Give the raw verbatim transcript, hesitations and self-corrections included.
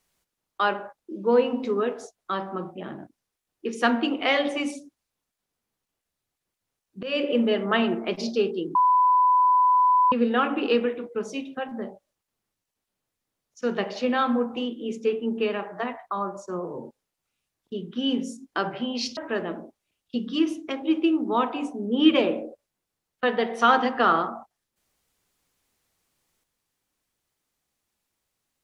are going towards Atmajnana. If something else is there in their mind agitating, he will not be able to proceed further. So Dakshinamurti is taking care of that also. He gives Abhishta Pradam. He gives everything what is needed for that sadhaka